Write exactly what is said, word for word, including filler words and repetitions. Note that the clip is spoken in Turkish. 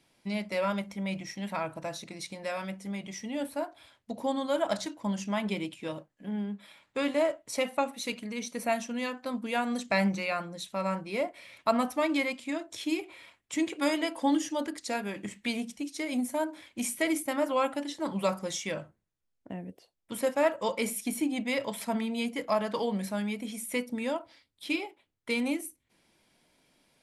devam ettirmeyi düşünüyorsan, arkadaşlık ilişkini devam ettirmeyi düşünüyorsan bu konuları açıp konuşman gerekiyor. Hmm, Böyle şeffaf bir şekilde işte sen şunu yaptın, bu yanlış, bence yanlış falan diye anlatman gerekiyor ki çünkü böyle konuşmadıkça, böyle üst biriktikçe insan ister istemez o arkadaşından uzaklaşıyor. Evet. Bu sefer o eskisi gibi o samimiyeti arada olmuyor, samimiyeti hissetmiyor ki Deniz